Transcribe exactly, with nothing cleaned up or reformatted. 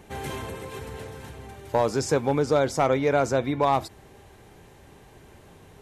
فاز سوم ظاهرسرای رضوی با افزایش